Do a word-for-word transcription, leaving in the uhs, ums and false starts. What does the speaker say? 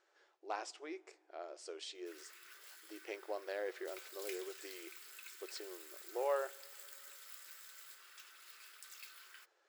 last week. Uh, so she is the pink one there, if you're unfamiliar with the Splatoon lore.